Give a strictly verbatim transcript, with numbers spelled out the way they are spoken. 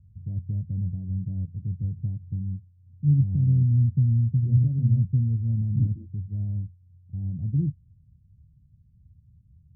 Black Death, I know that one got a good bit of traction. Maybe um, Strawberry Mansion. I don't think yeah, Strawberry Mansion was one I missed as well. Um, I believe